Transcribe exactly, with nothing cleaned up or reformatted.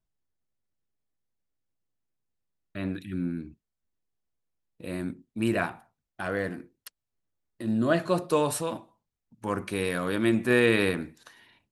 En, en- en- mira, a ver, no es costoso porque obviamente